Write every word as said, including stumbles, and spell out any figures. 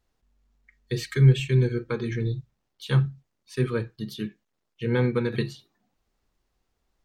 Est-ce que monsieur ne veut pas déjeuner ? Tiens, c'est vrai, dit-il, j'ai même bon appétit.